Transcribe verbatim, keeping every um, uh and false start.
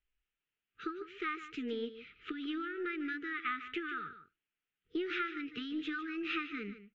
Hold fast to me, for you are my mother after all. You have an angel in heaven.